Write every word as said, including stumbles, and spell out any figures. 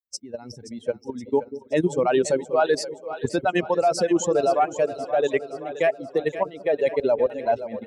y darán servicio al público en sus horarios habituales. Usted también podrá hacer uso de la banca digital electrónica y telefónica, ya que labora en las